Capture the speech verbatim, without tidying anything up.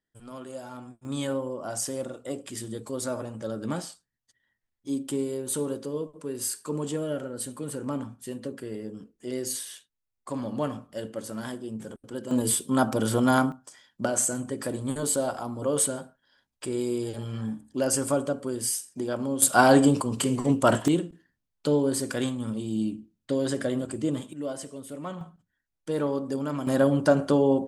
no le da miedo hacer X o Y cosa frente a las demás y que sobre todo, pues, cómo lleva la relación con su hermano. Siento que es como, bueno, el personaje que interpretan es una persona bastante cariñosa, amorosa, que mm, le hace falta, pues, digamos, a alguien con quien compartir todo ese cariño y todo ese cariño que tiene y lo hace con su hermano, pero de una manera un tanto